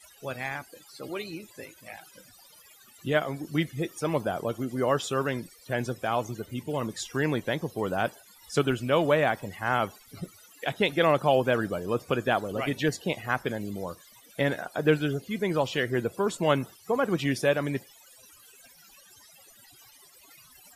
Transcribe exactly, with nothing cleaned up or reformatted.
what happened. So what do you think happened? Yeah, we've hit some of that. Like we, we are serving tens of thousands of people, and I'm extremely thankful for that. So there's no way I can have, I can't get on a call with everybody. Let's put it that way. Like right. It just can't happen anymore. And uh, there's, there's a few things I'll share here. The first one, going back to what you said, I mean, if,